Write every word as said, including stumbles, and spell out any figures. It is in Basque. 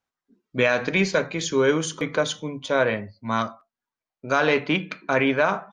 Beatriz Akizu Eusko Ikaskuntzaren magaletik ari da